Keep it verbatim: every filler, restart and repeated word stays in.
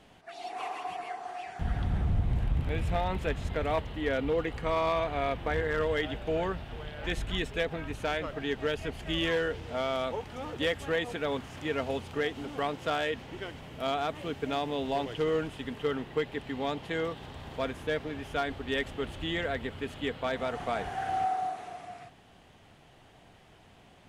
This is Hans. I just got off the uh, Nordica uh, BioAero eighty-four. This ski is definitely designed for the aggressive skier. Uh, the X-Racer, that one's a ski that holds great in the front side. Uh, absolutely phenomenal long turns. You can turn them quick if you want to, but it's definitely designed for the expert skier. I give this ski a five out of five.